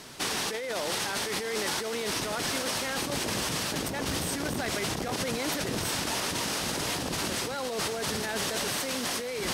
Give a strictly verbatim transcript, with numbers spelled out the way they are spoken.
bail after hearing that Joni and Shotzi was cancelled, attempted suicide by jumping into this. As well, local legend has it that the same day